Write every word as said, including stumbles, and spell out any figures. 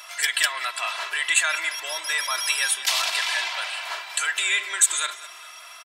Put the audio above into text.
फिर क्या होना था, ब्रिटिश आर्मी बॉम्ब दे मारती है सुल्तान के महल पर। अड़तीस मिनट्स गुजर